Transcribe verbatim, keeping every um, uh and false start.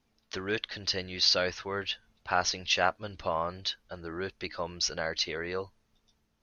The route continues southward, passing Chapman Pond, and the route becomes an arterial.